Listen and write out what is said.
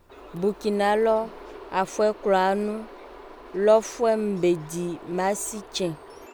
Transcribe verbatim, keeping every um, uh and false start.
Bukinalo, afuekulanu, lofuen bedi, masiceng.